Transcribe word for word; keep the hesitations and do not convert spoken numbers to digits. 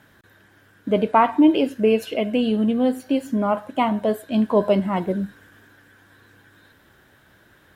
The department is based at the university's North Campus in Copenhagen.